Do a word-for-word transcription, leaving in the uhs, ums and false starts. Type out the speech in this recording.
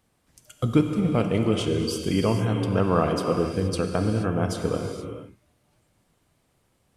A good thing about English is that you don't have to memorize whether things are feminine or masculine.